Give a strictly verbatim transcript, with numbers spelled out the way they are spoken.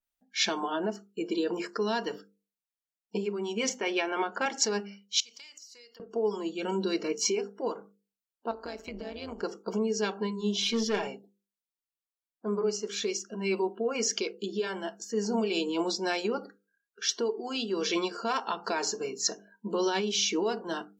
шаманов и древних кладов. Его невеста Яна Макарцева считает все это полной ерундой до тех пор, пока Федоренков внезапно не исчезает. Бросившись на его поиски, Яна с изумлением узнает, что у ее жениха, оказывается, была еще одна